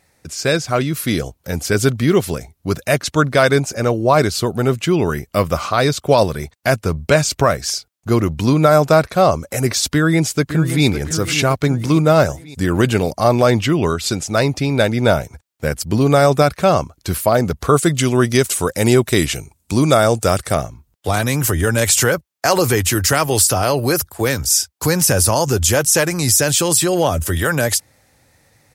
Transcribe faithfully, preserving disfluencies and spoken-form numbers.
It says how you feel and says it beautifully with expert guidance and a wide assortment of jewelry of the highest quality at the best price. Go to Blue Nile dot com and experience the convenience of shopping Blue Nile, the original online jeweler since nineteen ninety-nine. That's Blue Nile dot com to find the perfect jewelry gift for any occasion. Blue Nile dot com. Planning for your next trip? Elevate your travel style with Quince. Quince has all the jet-setting essentials you'll want for your next